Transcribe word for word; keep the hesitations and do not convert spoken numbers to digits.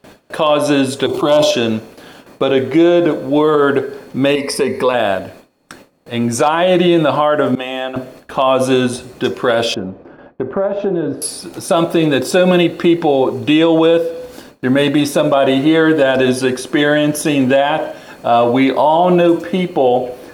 causes depression, but a good word makes it glad. Anxiety in the heart of man causes depression. Depression is something that so many people deal with. There may be somebody here that is experiencing that. Uh, we all know people